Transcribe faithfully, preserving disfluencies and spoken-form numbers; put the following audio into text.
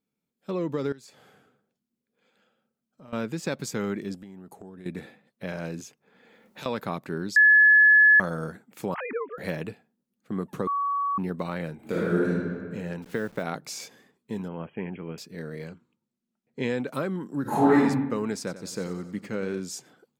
Hello, brothers. Uh, this episode is being recorded as helicopters are flying overhead from a pro nearby on third and Fairfax in the Los Angeles area. And I'm recording this bonus episode because